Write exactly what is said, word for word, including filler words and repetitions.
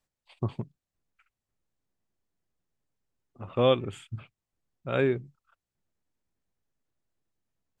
خالص. ايوه.